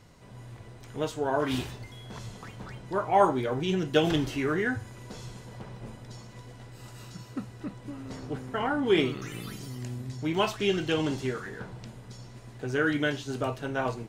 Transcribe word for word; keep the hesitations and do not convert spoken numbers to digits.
Unless we're already... Where are we? Are we in the dome interior? Where are we? We must be in the dome interior. Because there he mentions about ten thousand